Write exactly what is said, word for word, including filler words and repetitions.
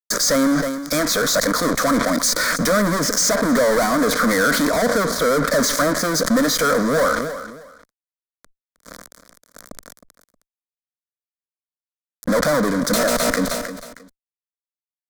Same answer, second clue, twenty points. During his second go-around as premier, he also served as France's Minister of War. No penalty to Tamara.